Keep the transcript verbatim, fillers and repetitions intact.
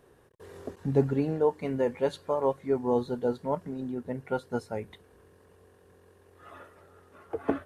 The green look in the address bar of your browser does not mean you can trust the site.